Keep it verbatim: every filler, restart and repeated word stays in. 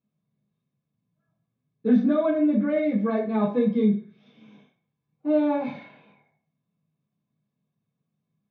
There's no one in the grave right now thinking, ah,